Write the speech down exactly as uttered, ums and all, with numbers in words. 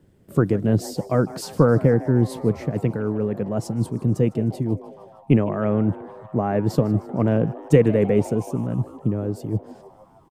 forgiveness arcs for our characters, which I think are really good lessons we can take into, you know, our own lives on, on a day-to-day basis. And then, you know, as you